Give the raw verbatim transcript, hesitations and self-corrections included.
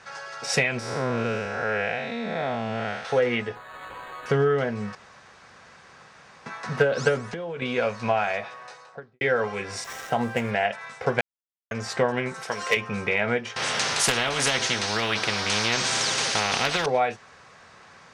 Sans played through, and the the ability of my Herdier was something that prevented Sandstorming from taking damage, so that was actually really convenient. Uh, otherwise,